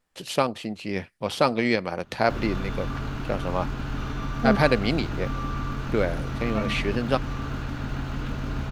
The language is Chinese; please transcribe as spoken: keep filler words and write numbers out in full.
上星期我上个月买了 tablet 那个叫什么 iPad mini，对，先用了学生证。